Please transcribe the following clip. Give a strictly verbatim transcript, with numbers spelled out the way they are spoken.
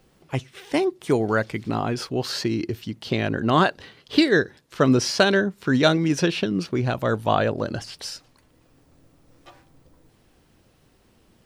I think you'll recognize. We'll see if you can or not. Here, from the Center for Young Musicians, we have our violinists.